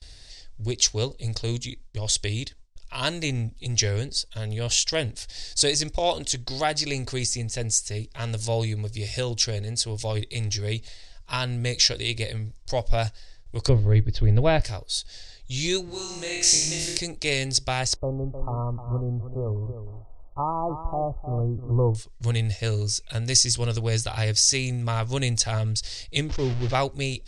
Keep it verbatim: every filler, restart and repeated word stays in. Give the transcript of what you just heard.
which will include your speed and in endurance and your strength. So it's important to gradually increase the intensity and the volume of your hill training to avoid injury and make sure that you're getting proper recovery between the workouts. You will make significant gains by spending time running hills. I personally love running hills, and this is one of the ways that I have seen my running times improve without me